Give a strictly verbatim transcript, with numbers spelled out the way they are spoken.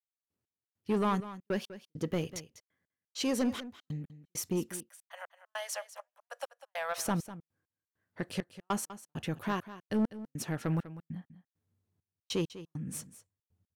You launch into a heated debate. She is impassioned when she speaks, and her eyes are with the glare of summer. Her curiosity about your craft illumines her from within. She yawns.